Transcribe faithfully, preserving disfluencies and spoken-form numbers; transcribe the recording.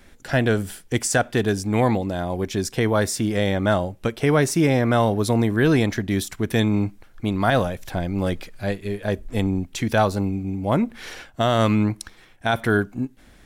kind of accepted as normal now, which is K Y C A M L. But K Y C A M L was only really introduced within, I mean, my lifetime, like I, I in two thousand one, um, after